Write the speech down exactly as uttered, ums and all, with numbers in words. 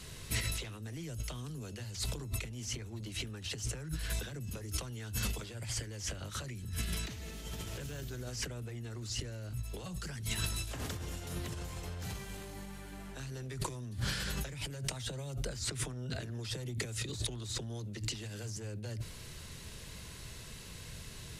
في عملية طعن ودهس قرب كنيس يهودي في مانشستر غرب بريطانيا وجرح ثلاثة آخرين. تبادل أسرى بين روسيا وأوكرانيا. أهلا بكم. رحلة عشرات السفن المشاركة في أسطول الصمود باتجاه غزة بات